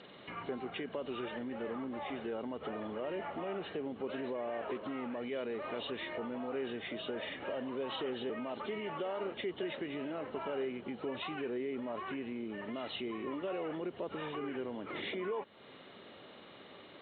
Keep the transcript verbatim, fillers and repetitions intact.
pentru cei patruzeci de mii de români uciși de armatele ungare. Noi nu suntem împotriva etniei maghiare ca să-și comemoreze și să-și aniverseze martirii, dar cei treisprezece generali pe care îi consideră ei martirii nației ungare au omorât patruzeci de mii de români. Și loc